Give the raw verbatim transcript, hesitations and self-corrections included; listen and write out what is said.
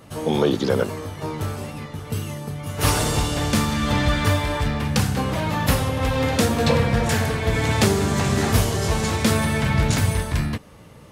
Onunla ilgilenelim.